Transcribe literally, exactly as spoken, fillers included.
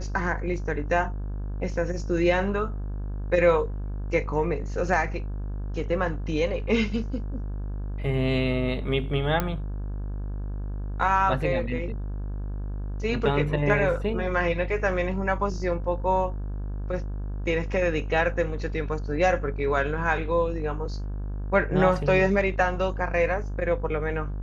ajá, listo, ahorita estás estudiando, pero ¿qué comes? O sea, ¿qué, qué te mantiene? Eh, mi, mi mami, Ah, ok, ok. básicamente. Sí, porque Entonces, claro, me sí, imagino que también es una posición un poco, pues tienes que dedicarte mucho tiempo a estudiar, porque igual no es algo, digamos, bueno, no no, estoy sí. desmeritando carreras, pero por lo menos